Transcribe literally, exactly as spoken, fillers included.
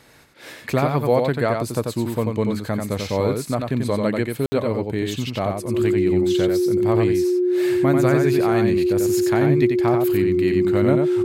Klare Worte gab es dazu von Bundeskanzler Scholz nach dem Sondergipfel der europäischen Staats- und Regierungschefs in Paris. Man sei sich einig, dass es keinen Diktatfrieden geben könne